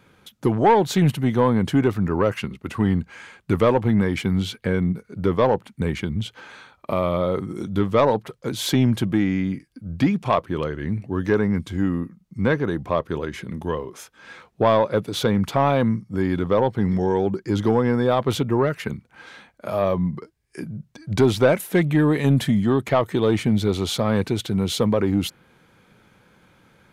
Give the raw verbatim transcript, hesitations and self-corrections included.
The world seems to be going in two different directions between developing nations and developed nations. Uh, developed seem to be depopulating. We're getting into negative population growth, while at the same time, the developing world is going in the opposite direction. Um, does that figure into your calculations as a scientist and as somebody who's